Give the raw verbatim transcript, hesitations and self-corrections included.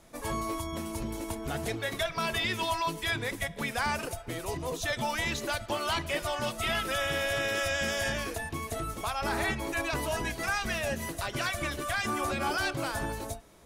La que tenga el marido lo tiene que cuidar, pero no sea egoísta con la que no lo tiene. Para la gente de Azón y Traves, allá en el Caño de la Lata.